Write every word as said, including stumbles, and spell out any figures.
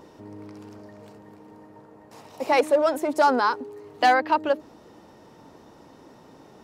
Okay, so once we've done that, there are a couple of